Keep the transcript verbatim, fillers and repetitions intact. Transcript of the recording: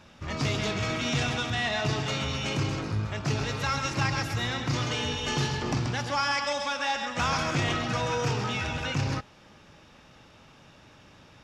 And change the beauty of the melody until it sounds just like a symphony. That's why I go for that rock and roll music.